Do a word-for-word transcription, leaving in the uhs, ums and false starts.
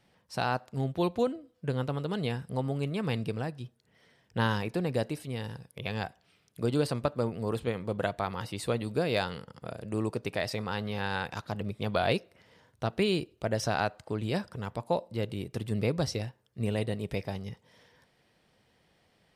Saat ngumpul pun dengan teman-temannya, ngomonginnya main game lagi. Nah, itu negatifnya, ya nggak? Gue juga sempat ngurus beberapa mahasiswa juga yang uh, dulu ketika S M A-nya akademiknya baik, tapi pada saat kuliah kenapa kok jadi terjun bebas ya nilai dan I P K-nya.